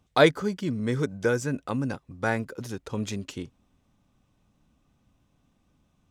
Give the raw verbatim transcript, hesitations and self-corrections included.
ꯑꯩꯈꯣꯏꯒꯤ ꯃꯤꯍꯨꯠ ꯗꯖꯟ ꯑꯃꯅ ꯕꯦꯡꯛ ꯑꯗꯨꯗ ꯊꯣꯝꯖꯤꯟꯈꯤ꯫